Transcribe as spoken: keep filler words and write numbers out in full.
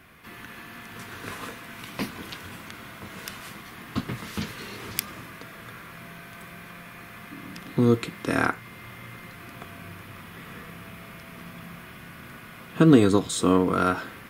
Look at that. Henley is also uh,